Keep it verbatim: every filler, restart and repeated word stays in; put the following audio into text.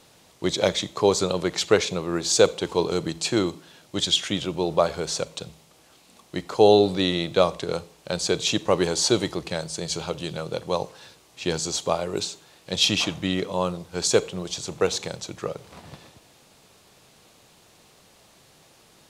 which actually cause an overexpression of a receptor called E R B I two, which is treatable by Herceptin. We called the doctor and said she probably has cervical cancer. And he said, how do you know that? Well, she has this virus, and she should be on Herceptin, which is a breast cancer drug.